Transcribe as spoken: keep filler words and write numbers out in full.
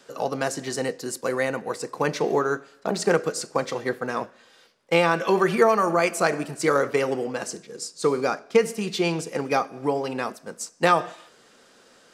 all the messages in it to display random or sequential order. I'm just gonna put sequential here for now. And over here on our right side, we can see our available messages. So we've got kids teachings and we got rolling announcements. Now,